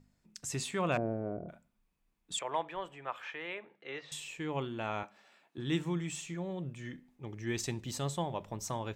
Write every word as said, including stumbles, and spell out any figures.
C'est sur la, sur l'ambiance du marché et sur la, l'évolution du, donc du S and P cinq cents, on va prendre ça en